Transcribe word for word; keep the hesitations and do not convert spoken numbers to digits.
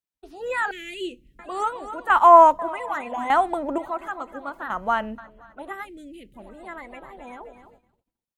เฮียอะไรมึงกูจะออกกูไม่ไหวแล้วมึงดูเขาทำกับกูมาสามวันไม่ได้มึงเหตุผลนี่อะไรไม่ได้แล้ว